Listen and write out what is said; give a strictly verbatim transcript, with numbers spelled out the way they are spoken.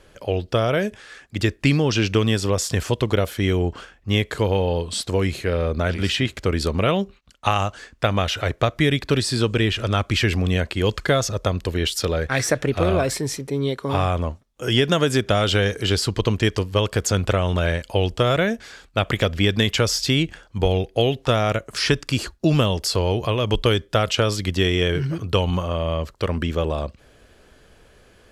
oltáre, kde ty môžeš doniesť vlastne fotografiu niekoho z tvojich najbližších, ktorý zomrel. A tam máš aj papiery, ktorý si zobrieš a napíšeš mu nejaký odkaz a tam to vieš celé. Aj sa pripojil, aj si ty niekoho. Áno. Jedna vec je tá, že, že sú potom tieto veľké centrálne oltáre. Napríklad v jednej časti bol oltár všetkých umelcov, alebo to je tá časť, kde je mm-hmm. dom, v ktorom bývala